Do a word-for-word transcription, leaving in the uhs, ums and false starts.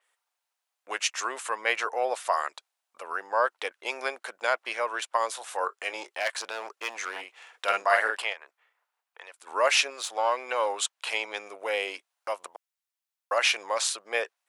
which drew from Major Oliphant the remark that England could not be held responsible for any accidental injury done by her cannon. And if the Russians' long nose came in the way of the Russian must submit